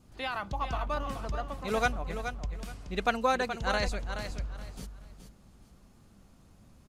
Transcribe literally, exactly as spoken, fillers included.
Tuh yang rampok apa kabar? Udah berapa? Ini lo kan? Oke lo kan? Oke lo kan? Di depan gua ada arah S W, arah S W, arah S W.